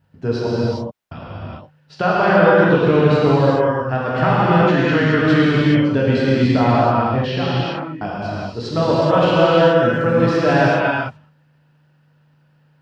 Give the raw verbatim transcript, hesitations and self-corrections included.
This one. Stop by our local film store, have a complimentary drink or two, W C B style, and shop. The smell of fresh leather and friendly staff